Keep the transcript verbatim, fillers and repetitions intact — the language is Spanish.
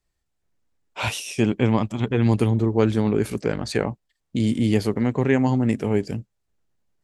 Ay, el, el, Monster- el Monster Hunter World yo me lo disfruté demasiado. Y, y eso que me corría más o menos, ¿oíste?